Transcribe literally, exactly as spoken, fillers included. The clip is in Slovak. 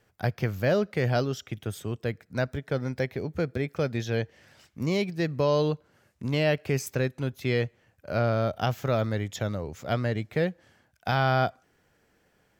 aké veľké halušky to sú, tak napríklad len také úplne príklady, že niekde bol nejaké stretnutie uh, Afroameričanov v Amerike a